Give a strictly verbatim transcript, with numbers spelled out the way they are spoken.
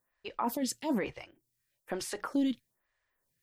offers everything from secluded